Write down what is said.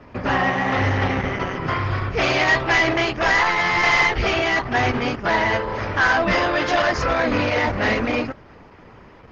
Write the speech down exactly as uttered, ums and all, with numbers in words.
Glad. He hath made me glad. He hath made me glad. I will rejoice, for he hath made me glad.